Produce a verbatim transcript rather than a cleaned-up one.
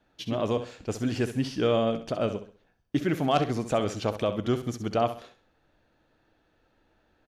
Ne? Also das will ich jetzt nicht, äh, klar, also ich bin Informatiker, Sozialwissenschaftler, Bedürfnis, Bedarf.